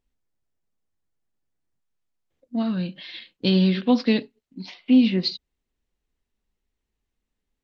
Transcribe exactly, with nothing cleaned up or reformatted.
Ouais, ouais. Et je pense que si je